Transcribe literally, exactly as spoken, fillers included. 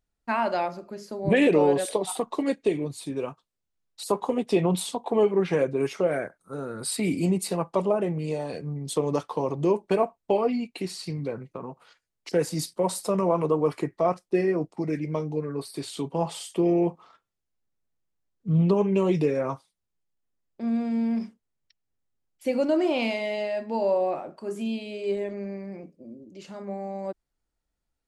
Cada su questo punto, in Vero, sto, realtà. sto come te, considera. Sto come te, non so come procedere, cioè, eh, sì, iniziano a parlare, mi è- mh, sono d'accordo, però poi che si inventano? Cioè, si spostano, vanno da qualche parte oppure rimangono nello stesso posto? Non ne ho idea. Mm, secondo me, boh, così, mm, diciamo.